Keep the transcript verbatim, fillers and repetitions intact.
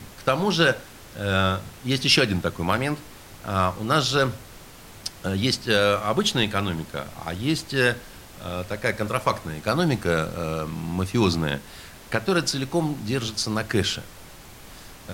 К тому же есть еще один такой момент. У нас же есть обычная экономика, а есть такая контрафактная экономика, мафиозная, которая целиком держится на кэше.